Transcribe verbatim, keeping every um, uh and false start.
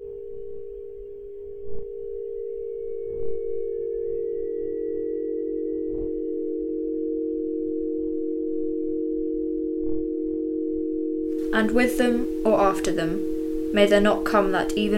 And with them, or after them, may there not come that even